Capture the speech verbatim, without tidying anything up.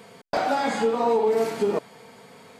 National all the way up to the